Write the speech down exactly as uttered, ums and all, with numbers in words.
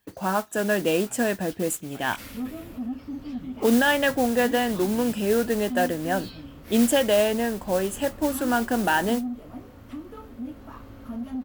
과학저널 네이처에 발표했습니다. 온라인에 공개된 논문 개요 등에 따르면 인체 내에는 거의 세포수만큼 많은